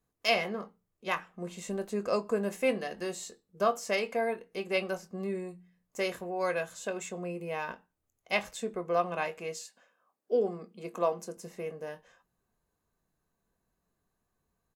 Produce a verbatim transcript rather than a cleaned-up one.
En ja, moet je ze natuurlijk ook kunnen vinden. Dus dat zeker. Ik denk dat het nu tegenwoordig social media echt super belangrijk is om je klanten te vinden.